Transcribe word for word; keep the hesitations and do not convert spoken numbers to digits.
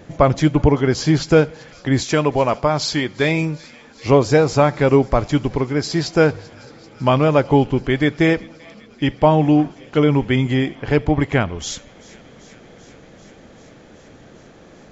Partido Progressista, Cristiano Bonaparte, D E M, José Zácaro, Partido Progressista, Manuela Couto, P D T e Paulo Clenubing, Republicanos.